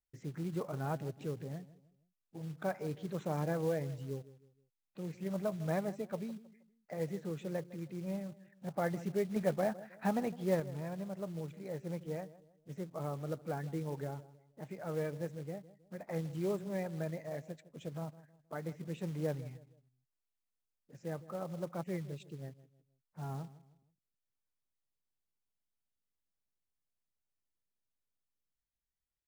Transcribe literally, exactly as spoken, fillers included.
Basically जो अनाथ बच्चे होते हैं उनका एक ही तो सहारा है, वो है एनजीओ। तो इसलिए मतलब मैं वैसे कभी ऐसी सोशल एक्टिविटी में मैं पार्टिसिपेट नहीं कर पाया। हाँ मैंने किया है, मैंने मतलब मोस्टली ऐसे में किया है, जैसे अ, मतलब प्लांटिंग हो गया या फिर अवेयरनेस में किया है, बट एनजीओ में मैंने ऐसा कुछ अपना पार्टिसिपेशन दिया नहीं है। जैसे आपका मतलब काफी इंटरेस्टिंग है। हाँ।